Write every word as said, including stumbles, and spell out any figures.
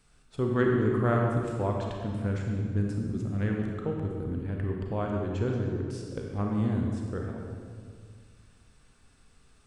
So great were the crowds that flocked to confession that Vincent was unable to cope with them and had to apply to the Jesuits at Amiens for help.